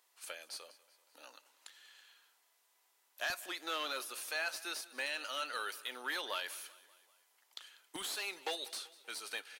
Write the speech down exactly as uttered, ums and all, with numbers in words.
fan, so I don't know. Athlete known as the fastest man on earth in real life, Usain Bolt is his name.